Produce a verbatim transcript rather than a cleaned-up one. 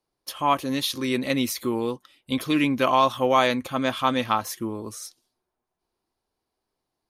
taught initially in any school, including the all-Hawaiian Kamehameha schools.